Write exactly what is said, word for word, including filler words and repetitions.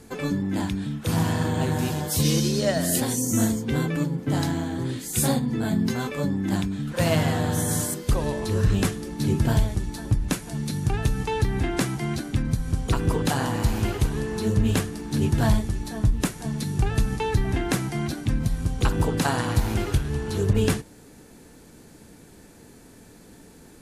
Punta ay di serious. San man mapunta, san man mapunta, presko lumilipad. Ako ay lumilipad. Ako ay lumilipad.